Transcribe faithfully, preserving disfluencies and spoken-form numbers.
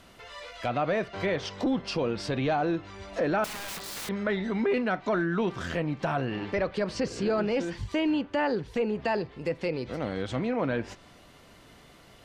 Cada vez que escucho el serial, el a... me ilumina con luz genital. Pero qué obsesión, es cenital, cenital, de cenit. Bueno, eso mismo en el...